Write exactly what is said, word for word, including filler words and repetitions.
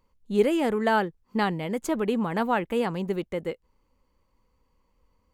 இறை அருளால் நான் நெனச்சபடி மணவாழ்க்கை அமைந்துவிட்டது.